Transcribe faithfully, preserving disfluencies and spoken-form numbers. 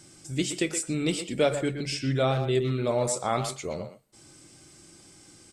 Wichtigsten nicht überführten Schüler neben Lance Armstrong.